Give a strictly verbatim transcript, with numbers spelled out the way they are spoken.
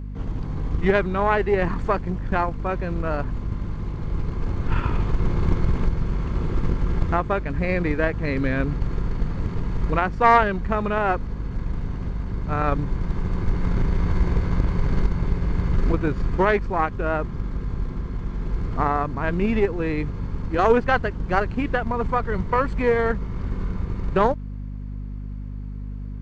You have no idea how fucking, how fucking, uh, how fucking handy that came in. When I saw him coming up, um, with his brakes locked up, um, I immediately, you always got to, got to keep that motherfucker in first gear. Don't